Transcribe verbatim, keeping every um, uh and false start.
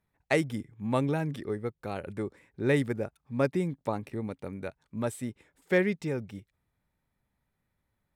ꯑꯩꯒꯤ ꯃꯪꯂꯥꯟꯒꯤ ꯑꯣꯏꯕ ꯀꯥꯔ ꯑꯗꯨ ꯂꯩꯕꯗ ꯃꯇꯦꯡ ꯄꯥꯡꯈꯤꯕ ꯃꯇꯝꯗ ꯃꯁꯤ ꯐꯦꯔꯤꯇꯦꯜꯒꯤ